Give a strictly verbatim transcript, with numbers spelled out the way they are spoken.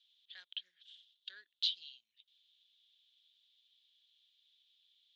Chapter thirteen.